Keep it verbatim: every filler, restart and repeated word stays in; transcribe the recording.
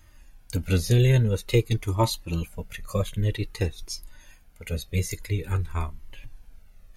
The Brazilian was taken to hospital for precautionary tests but was basically unharmed.